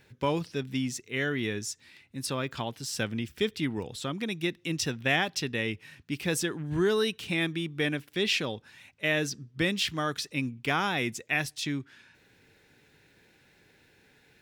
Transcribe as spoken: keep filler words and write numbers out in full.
both of these areas, and so I call it the seventy fifty rule. So I'm going to get into that today because it really can be beneficial as benchmarks and guides as to